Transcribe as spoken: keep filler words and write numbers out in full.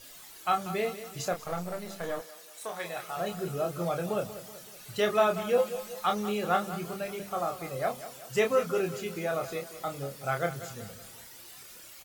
आं बे हिसाब खालामग्रानि सायाव सहायनो हानाय गोहोआ गोमादोंमोन जेब्ला बियो आंनि रां दिहुननायनि फाला फैनायाव जेबो गोरोन्थि गैयालासे आंनो रागा दिन्थिदोंमोन।